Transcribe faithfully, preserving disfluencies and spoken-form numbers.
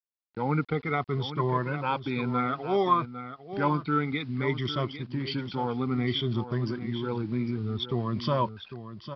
going to pick it up in the store and it not being there, or going through and getting major substitutions or eliminations of things that you really need in the store. And so